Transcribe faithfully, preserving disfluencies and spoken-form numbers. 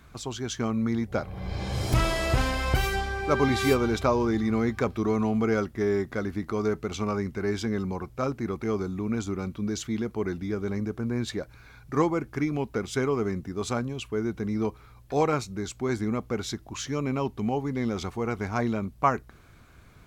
asociación militar. La policía del estado de Illinois capturó a un hombre al que calificó de persona de interés en el mortal tiroteo del lunes durante un desfile por el Día de la Independencia. Robert Crimo tercero, de veintidós años, fue detenido horas después de una persecución en automóvil en las afueras de Highland Park.